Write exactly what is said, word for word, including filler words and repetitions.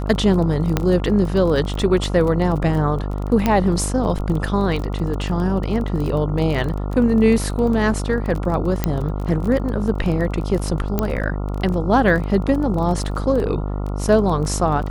a gentleman who lived in the village to which they were now bound, who had himself been kind to the child and to the old man, whom the new schoolmaster had brought with him, had written of the pair to Kit's employer, and the letter had been the lost clue, so long sought